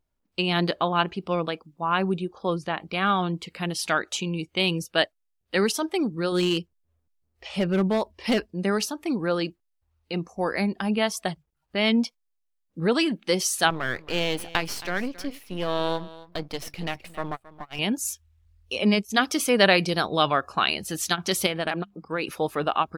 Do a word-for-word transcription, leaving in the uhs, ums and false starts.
And a lot of people are like, why would you close that down to kind of start two new things? But there was something really pivotal. Piv- there was something really important, I guess, that happened really this summer is I started to feel a disconnect from our clients. And it's not to say that I didn't love our clients. It's not to say that I'm not grateful for the opportunity